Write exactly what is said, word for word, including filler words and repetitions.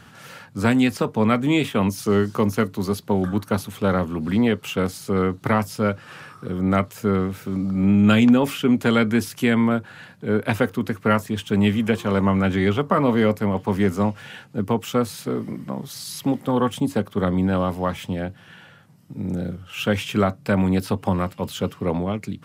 za nieco ponad miesiąc koncertu zespołu Budka Suflera w Lublinie przez pracę nad najnowszym teledyskiem. Efektu tych prac jeszcze nie widać, ale mam nadzieję, że panowie o tym opowiedzą poprzez no, smutną rocznicę, która minęła właśnie sześć lat temu, nieco ponad, odszedł Romuald Lipcz.